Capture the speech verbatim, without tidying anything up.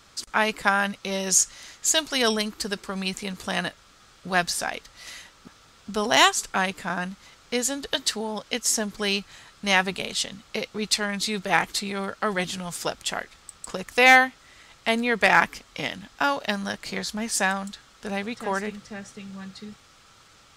icon is simply a link to the Promethean Planet website. The last icon isn't a tool, it's simply navigation. It returns you back to your original flip chart. Click there and you're back in. Oh, and look, here's my sound that I recorded. Testing, testing, one, two.